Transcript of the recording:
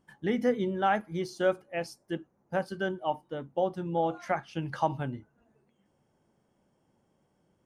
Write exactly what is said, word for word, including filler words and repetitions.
Later in life he served as the president of the Baltimore Traction Company.